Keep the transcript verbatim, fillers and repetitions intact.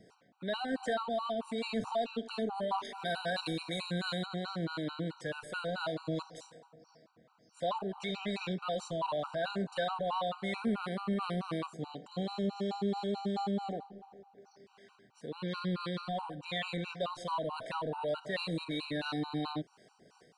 ما ترى في خلق الرحمن من تفاوت فارجع البصر هل ترى من فطور ثم ارجع البصر كرتين